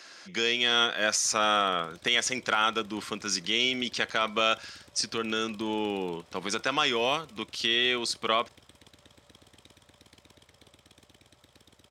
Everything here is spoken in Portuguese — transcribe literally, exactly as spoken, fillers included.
ganha essa... tem essa entrada do fantasy game que acaba se tornando talvez até maior do que os próprios